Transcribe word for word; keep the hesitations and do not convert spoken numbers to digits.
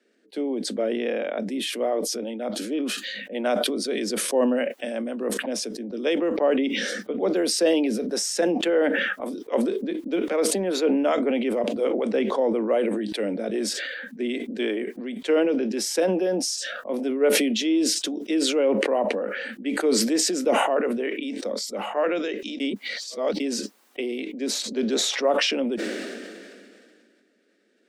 two, it's by uh, Adi Schwartz and Einat Wilf. Einat was, is a former uh, member of Knesset in the Labour Party. But what they're saying is that the center of, of the, the, the Palestinians are not going to give up the, what they call the right of return. That is the, the return of the descendants of the refugees to Israel proper, because this is the heart of their ethos. The heart of their ethos is a, this, the destruction of the